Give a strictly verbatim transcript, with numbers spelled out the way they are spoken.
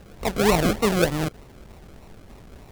แต่ตัวอย่างนี้ตัวอย่าง